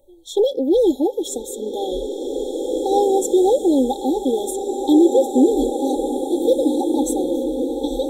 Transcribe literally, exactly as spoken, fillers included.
She might really hurt herself someday. I was belaboring the obvious, and we both knew it, but I couldn't help myself. I felt